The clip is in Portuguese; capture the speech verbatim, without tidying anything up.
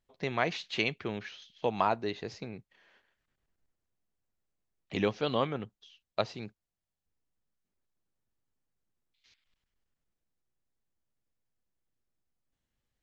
tem mais Champions somadas, assim, ele é um fenômeno. Assim,